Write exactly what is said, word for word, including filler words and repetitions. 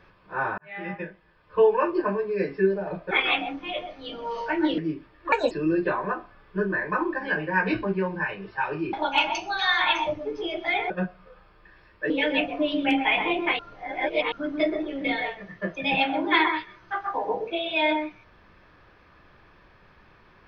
À, yeah. Khôn lắm chứ không có như ngày xưa đâu. Ngày này em thấy rất nhiều, có nhiều gì? Có nhiều sự lựa chọn lắm. Lên mạng bấm cái là ra biết bao nhiêu thầy, sợ gì? Còn em cũng em cũng thích thi tới. Nhân ngày thi mà tại thấy thầy ở nhà vui tính yêu đời, cho nên em muốn khắc phục cái